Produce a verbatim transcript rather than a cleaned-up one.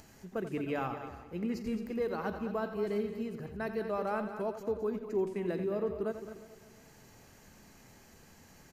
पर गिर गया। इंग्लिश टीम के लिए राहत की बात यह रही कि इस घटना के दौरान फॉक्स को कोई चोट नहीं लगी और वो तुरंत